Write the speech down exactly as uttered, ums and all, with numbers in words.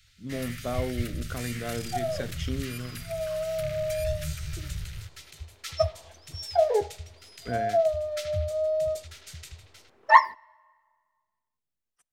montar o, o calendário do jeito certinho, né? É.